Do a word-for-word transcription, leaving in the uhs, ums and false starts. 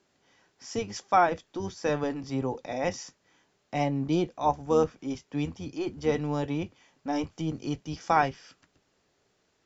six five two seven zero S and date of birth is twenty eight January nineteen eighty five.